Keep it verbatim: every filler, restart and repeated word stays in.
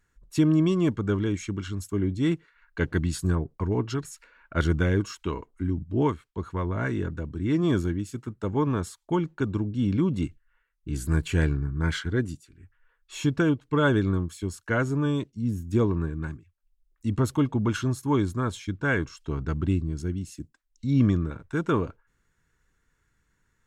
Тем не менее, подавляющее большинство людей, как объяснял Роджерс, ожидают, что любовь, похвала и одобрение зависят от того, насколько другие люди, изначально наши родители, считают правильным все сказанное и сделанное нами. И поскольку большинство из нас считают, что одобрение зависит именно от этого,